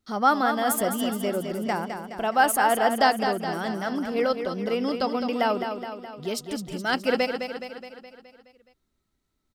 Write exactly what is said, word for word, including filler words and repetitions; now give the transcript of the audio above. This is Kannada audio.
ಹವಾಮಾನ ಸರಿ ಇಲ್ದಿರೋದ್ರಿಂದ ಪ್ರವಾಸ ರದ್ದಾಗ್ರೋದ್ನ ನಮ್ಗ್ ಹೇಳೋ ತೊಂದ್ರೆನೂ ತಗೊಂಡಿಲ್ಲ ಅವ್ರು. ಎಷ್ಟ್ ಧಿಮಾಕಿರ್ಬೇಕು!